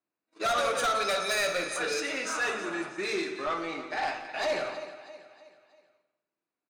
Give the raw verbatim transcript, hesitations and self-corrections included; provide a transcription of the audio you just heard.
Y'all ain't gonna try me like man, baby. But she ain't say what it did, bro. I mean, god damn.